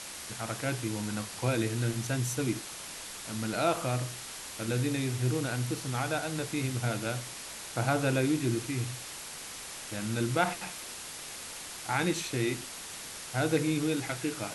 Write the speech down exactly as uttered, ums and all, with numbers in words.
حركاته ومن أقواله أنه إنسان سوي. أما الآخر الذين يظهرون أنفسهم على أن فيهم هذا، فهذا لا يوجد فيه، لأن البحث عن الشيء هذه هي الحقيقة.